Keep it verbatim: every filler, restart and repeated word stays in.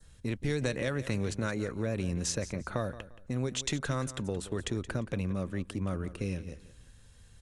It appeared that everything was not yet ready in the second cart, in which two constables were to accompany Mavriky Mavrikyevich.